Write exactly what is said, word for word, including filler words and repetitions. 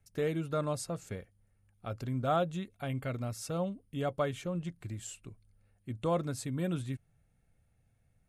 mistérios da nossa fé, a Trindade, a Encarnação e a Paixão de Cristo, e torna-se menos difícil